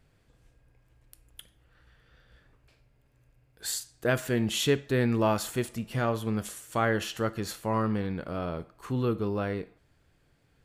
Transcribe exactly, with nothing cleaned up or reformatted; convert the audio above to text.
Stephen Shipton lost fifty cows when the fire struck his farm in uh, Kulagalite.